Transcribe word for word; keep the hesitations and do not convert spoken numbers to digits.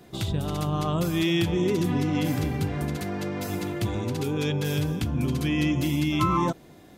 ශාවෙවෙලි